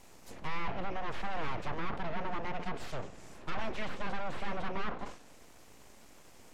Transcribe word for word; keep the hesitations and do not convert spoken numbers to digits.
a iluminação L E D, a mapa é no American Sul. Além disso, nós anunciamos a mapa